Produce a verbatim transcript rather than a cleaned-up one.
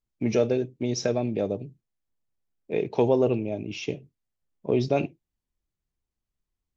Mücadele etmeyi seven bir adamım. E, kovalarım yani işi. O yüzden